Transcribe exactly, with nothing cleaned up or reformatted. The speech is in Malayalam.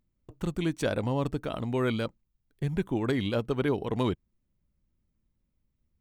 പത്രത്തിലെ ചരമവാർത്ത കാണുമ്പോഴെല്ലാം എന്റെ കൂടെ ഇല്ലാത്തവരെ ഓർമ്മ വരും.